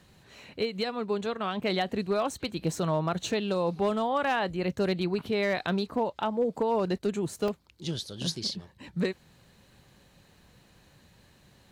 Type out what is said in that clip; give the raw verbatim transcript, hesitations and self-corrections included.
E diamo il buongiorno anche agli altri due ospiti, che sono Marcello Bonora, direttore di WeCare Amico Amuco, ho detto giusto? Giusto, giustissimo. Beh.